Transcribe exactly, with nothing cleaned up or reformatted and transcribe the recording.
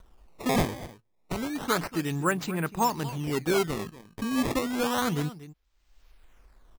I'm interested in renting an apartment in your building. Can you show me around?